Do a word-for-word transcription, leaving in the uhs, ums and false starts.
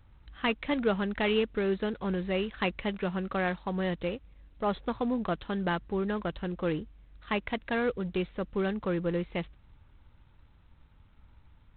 সাক্ষাৎ গ্ৰহণকাৰীয়ে প্ৰয়োজন অনুযায়ী সাক্ষাৎ গ্ৰহণ কৰাৰ সময়তে প্ৰশ্নসমূহ গঠন বা পূৰ্ণ গঠন কৰি সাক্ষাৎকাৰৰ উদ্দেশ্য পূৰণ কৰিবলৈ চেষ্টা